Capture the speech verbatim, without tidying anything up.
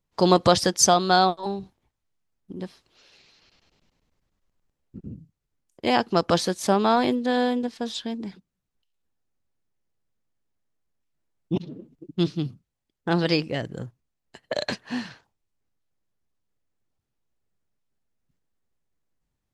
Com uma posta de salmão. ainda- É, com uma posta de salmão ainda, ainda fazes render. Obrigada.